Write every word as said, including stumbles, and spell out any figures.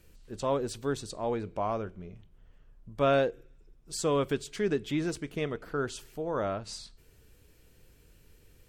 It's always, this verse has always bothered me. But so if it's true that Jesus became a curse for us,